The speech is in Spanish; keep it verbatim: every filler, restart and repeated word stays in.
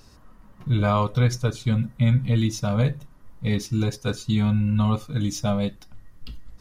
La otra estación en Elizabeth es la estación North Elizabeth.